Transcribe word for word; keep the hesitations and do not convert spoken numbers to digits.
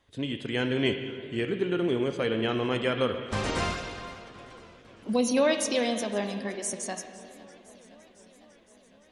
Was your experience of learning Kyrgyz successful?